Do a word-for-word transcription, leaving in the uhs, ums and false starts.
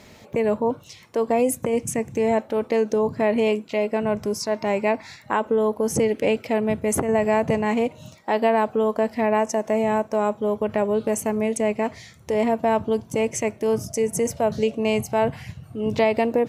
रहो। तो गाइस देख सकते हो यहाँ टोटल दो घर है, एक ड्रैगन और दूसरा टाइगर। आप लोगों को सिर्फ एक घर में पैसे लगा देना है। अगर आप लोगों का घर आ जाता है यहाँ तो आप लोगों को डबल पैसा मिल जाएगा। तो यहाँ पे आप लोग देख सकते हो जिस जिस पब्लिक ने इस बार ड्रैगन पे